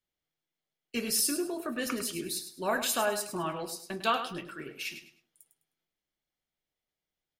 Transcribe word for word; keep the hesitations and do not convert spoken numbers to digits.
It is suitable for business use, large-sized models, and document creation.